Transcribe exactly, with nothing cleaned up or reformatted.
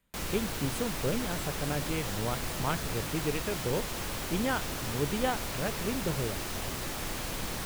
ᱤᱧ ᱛᱤᱥᱦᱚᱸ ᱵᱟᱹᱧ ᱟᱸᱥ ᱟᱠᱟᱱᱟ ᱡᱮ ᱱᱚᱶᱟ ᱥᱢᱟᱨᱴ ᱨᱮᱯᱷᱨᱤᱡᱟᱨᱮᱴᱚᱨ ᱫᱚ ᱤᱧᱟᱹᱜ ᱢᱩᱫᱤᱭᱟᱜ ᱴᱨᱟᱠ ᱨᱤᱧ ᱫᱚᱦᱚᱭᱟ ᱾